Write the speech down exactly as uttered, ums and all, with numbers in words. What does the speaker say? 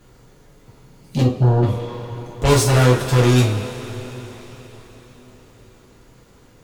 I pozdrav, ktorý